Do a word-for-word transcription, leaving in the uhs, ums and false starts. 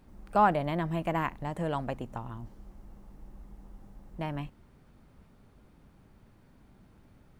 ก็เดี๋ยวแนะนำให้ก็ได้แล้วเธอลองไปติดต่อเอาได้ไหม